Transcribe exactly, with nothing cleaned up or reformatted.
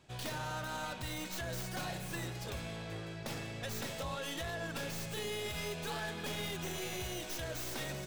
Chiara dice stai zitto e si toglie il vestito e mi dice sì